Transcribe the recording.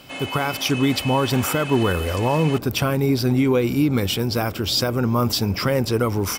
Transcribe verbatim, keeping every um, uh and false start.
The craft should reach Mars in February, along with the Chinese and U A E missions after seven months in transit over